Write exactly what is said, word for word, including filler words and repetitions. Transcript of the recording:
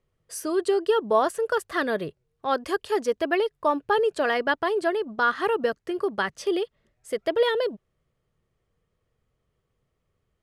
ସୁଯୋଗ୍ୟ ବସ୍‌ଙ୍କ ସ୍ଥାନରେ, ଅଧ୍ୟକ୍ଷ ଯେତେବେଳେ କମ୍ପାନୀ ଚଳାଇବା ପାଇଁ ଜଣେ ବାହାର ବ୍ୟକ୍ତିଙ୍କୁ ବାଛିଲେ, ସେତେବେଳେ ଆମେ